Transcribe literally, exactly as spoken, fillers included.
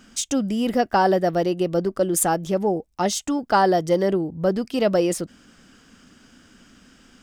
ಎಷ್ಟು ದೀರ್ಘಕಾಲದವರೆಗೆ ಬದುಕಲು ಸಾಧ್ಯವೋ ಅಷ್ಟೂ ಕಾಲ ಜನರು ಬದುಕಿರಬಯಸುತ್ತಾರೆ.